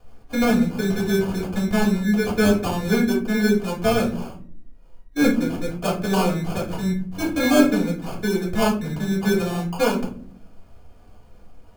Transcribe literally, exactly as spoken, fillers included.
Tonight, the system comes in the third down with the conditional balance. This is the stuff allowing section, just a measurement to the department in the given unquote.